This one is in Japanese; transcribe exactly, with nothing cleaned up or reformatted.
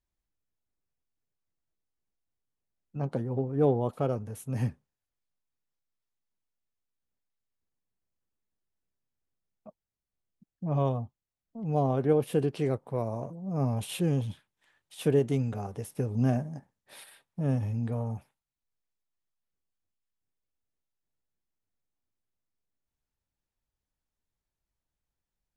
なんかよう、ようわからんですね。ああ、まあ、量子力学は、あシュ、シュレディンガーですけどね。ええが、